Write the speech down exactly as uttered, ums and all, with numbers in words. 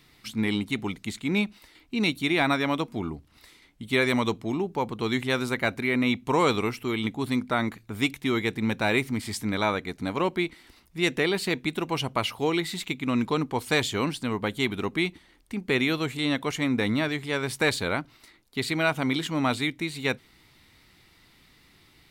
στην ελληνική πολιτική σκηνή είναι η κυρία Άννα Διαμαντοπούλου. Η κυρία Διαμαντοπούλου, που από το δύο χιλιάδες δεκατρία είναι η πρόεδρος του ελληνικού think tank Δίκτυο για την Μεταρρύθμιση στην Ελλάδα και την Ευρώπη, διετέλεσε επίτροπος απασχόλησης και κοινωνικών υποθέσεων στην Ευρωπαϊκή Επιτροπή την περίοδο χίλια εννιακόσια ενενήντα εννέα με δύο χιλιάδες τέσσερα και σήμερα θα μιλήσουμε μαζί της για